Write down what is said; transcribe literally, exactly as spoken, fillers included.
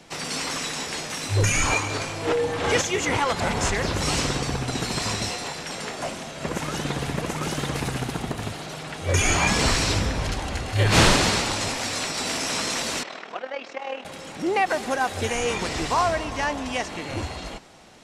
Just use your helipad, sir. What do they say? Never put up today what you've already done yesterday.